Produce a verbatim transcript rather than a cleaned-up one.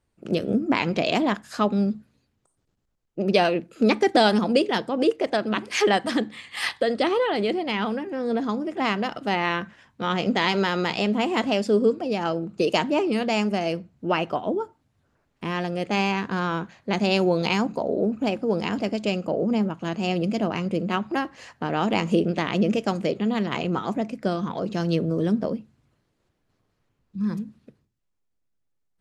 những bạn trẻ là không, giờ nhắc cái tên không biết là có biết cái tên bánh hay là tên tên trái đó là như thế nào, nó, nó không biết làm đó. Và mà hiện tại mà mà em thấy ha, theo xu hướng bây giờ chị cảm giác như nó đang về hoài cổ á. À, là người ta à, là theo quần áo cũ, theo cái quần áo theo cái trend cũ này, hoặc là theo những cái đồ ăn truyền thống đó. Và rõ ràng hiện tại những cái công việc đó nó lại mở ra cái cơ hội cho nhiều người lớn tuổi. Đúng không?